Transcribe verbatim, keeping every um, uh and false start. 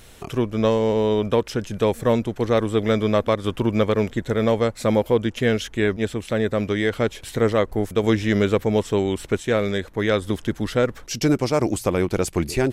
Trudno dotrzeć do frontu pożaru ze względu na bardzo trudne warunki terenowe. Samochody ciężkie nie są w stanie tam dojechać. Strażaków dowozimy za pomocą specjalnych pojazdów typu szerb. Przyczyny pożaru ustalają teraz policjanci.